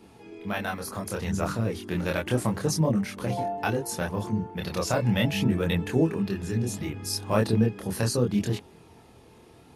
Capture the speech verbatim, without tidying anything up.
Mein Name ist Konstantin Sacher, ich bin Redakteur von Chrismon und spreche alle zwei Wochen mit interessanten Menschen über den Tod und den Sinn des Lebens. Heute mit Professor Dietrich